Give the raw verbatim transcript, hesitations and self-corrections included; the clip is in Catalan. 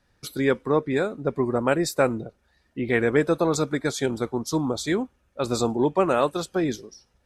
indústria pròpia de programari estàndard, i gairebé totes les aplicacions de consum massiu es desenvolupen a altres països.